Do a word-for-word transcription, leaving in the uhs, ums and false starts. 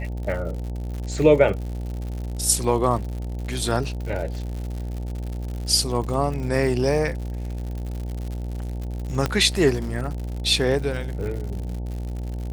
Ha. Slogan. Slogan. Güzel. Evet. Slogan neyle? Nakış diyelim ya. Şeye dönelim. Ee,